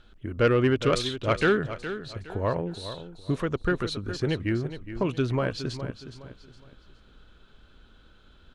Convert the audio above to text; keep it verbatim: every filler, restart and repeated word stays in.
You had better leave it to us, Doctor, Doctor, said Quarles, who for the purpose of this interview posed as my assistant.